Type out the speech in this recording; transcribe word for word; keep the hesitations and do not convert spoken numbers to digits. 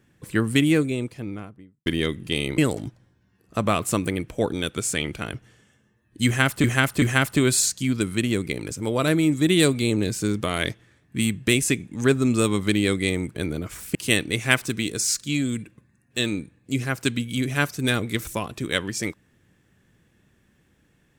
If your video game cannot be video game film about something important at the same time, you have to have to have to eschew the video gameness. And what I mean video gameness is by the basic rhythms of a video game, and then a can't they have to be eschewed, and you have to be you have to now give thought to every single